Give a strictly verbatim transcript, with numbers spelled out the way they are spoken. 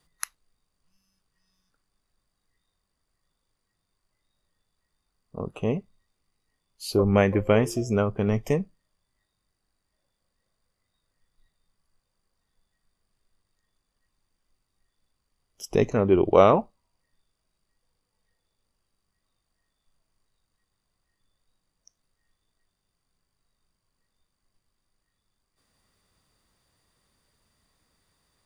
Okay, so my device is now connected. It's taking a little while.